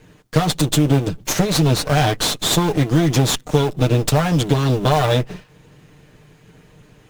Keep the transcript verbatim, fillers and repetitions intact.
constituted treasonous acts so egregious, quote, that in times gone by